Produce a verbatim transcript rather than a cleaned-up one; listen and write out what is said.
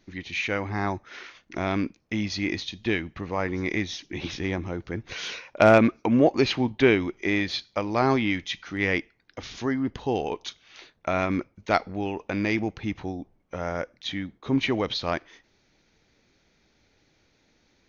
with you to show how um, easy it is to do, providing it is easy, I'm hoping. Um, and what this will do is allow you to create a free report um, that will enable people uh, to come to your website,